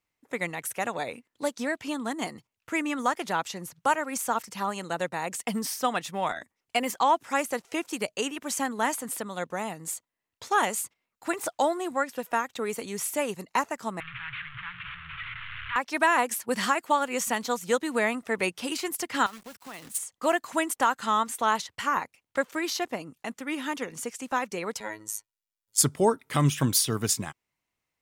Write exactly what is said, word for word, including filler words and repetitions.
for your next getaway, like European linen, premium luggage options, buttery soft Italian leather bags, and so much more. And is all priced at fifty to eighty percent less than similar brands. Plus, Quince only works with factories that use safe and ethical manufacturing practices. Pack your bags with high-quality essentials you'll be wearing for vacations to come with Quince. Go to quince.com slash pack for free shipping and three sixty-five day returns. Support comes from ServiceNow.